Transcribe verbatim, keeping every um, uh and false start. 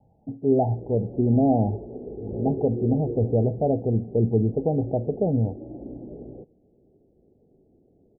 las cortinas, unas cortinas especiales para que el, el pollito cuando está pequeño